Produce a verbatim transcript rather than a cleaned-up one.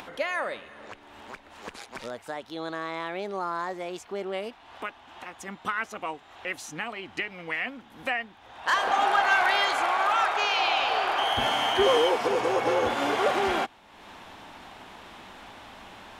Gary! Looks like you and I are in-laws, eh, Squidward? But that's impossible. If Snelly didn't win, then... And the winner is Rocky!